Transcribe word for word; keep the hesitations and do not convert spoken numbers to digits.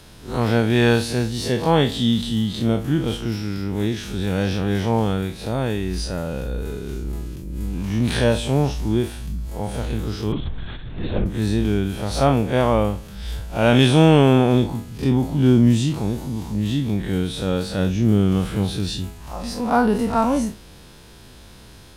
J'avais seize dix-sept ans et qui, qui, qui m'a plu parce que je, je voyais que je faisais réagir les gens avec ça et ça, euh, d'une création, je pouvais en faire quelque chose et ça me plaisait de, de faire ça. Mon père, euh, à la maison, on, on écoutait beaucoup de musique, on écoute beaucoup de musique, donc euh, ça, ça a dû m'influencer aussi. Puisqu'on parle de tes parents, ils